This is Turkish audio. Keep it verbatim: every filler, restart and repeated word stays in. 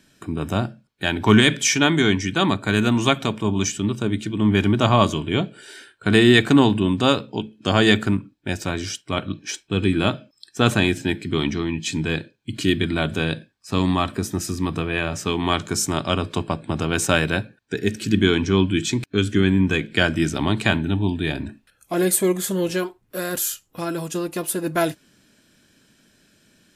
takımda da. Yani golü hep düşünen bir oyuncuydu ama kaleden uzak topla buluştuğunda tabii ki bunun verimi daha az oluyor. Kaleye yakın olduğunda o daha yakın metrajlı şutlar, şutlarıyla zaten yetenekli bir oyuncu. Oyun içinde ikiye birlerde, savunma arkasına sızmada veya savunma arkasına ara top atmada vesaire de etkili bir oyuncu olduğu için özgüvenin de geldiği zaman kendini buldu yani. Alex Ferguson hocam eğer hala hocalık yapsaydı belki